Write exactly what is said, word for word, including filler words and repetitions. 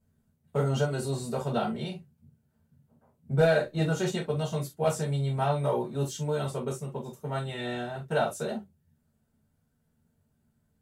powiążemy Z U S z dochodami. B. Jednocześnie podnosząc płacę minimalną i utrzymując obecne opodatkowanie pracy.